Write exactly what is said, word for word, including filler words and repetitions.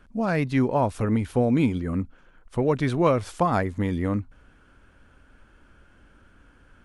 Why do you offer me four million for what is worth five million?